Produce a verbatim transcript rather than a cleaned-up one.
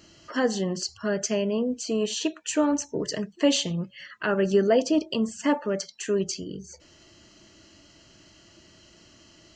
Questions pertaining to ship transport and fishing are regulated in separate treaties.